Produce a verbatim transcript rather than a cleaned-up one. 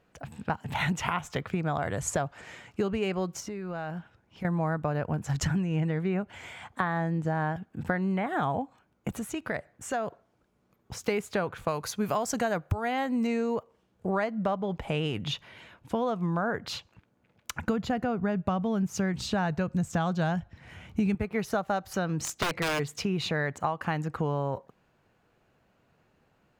a fantastic female artist. So you'll be able to uh, hear more about it once I've done the interview. And uh, for now, it's a secret. So stay stoked, folks. We've also got a brand new Redbubble page full of merch. Go check out Redbubble and search uh, Dope Nostalgia. You can pick yourself up some stickers, t-shirts, all kinds of cool